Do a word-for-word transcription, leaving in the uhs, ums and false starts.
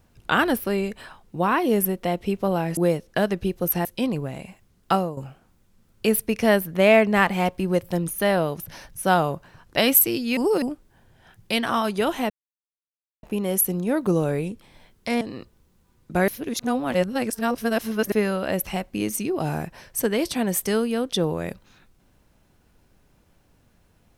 Honestly, why is it that people are with other people's house anyway? Oh, it's because they're not happy with themselves. So they see you in all your happiness and your glory, and birds don't want it. Like it's not for them to feel as happy as you are. So they're trying to steal your joy.